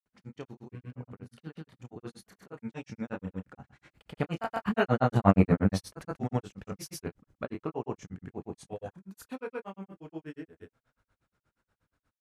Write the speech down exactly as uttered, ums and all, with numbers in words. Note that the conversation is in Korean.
중저 부분 스킬을 던져보고 스타트가 굉장히 중요하다 보니까 개발이 딱 한 달 안 나온 상황이기 때문에 스타트가 도움을 좀 그런 피스를 빨리 끌고 올 준비고 있습니다. 스케일을 빼가면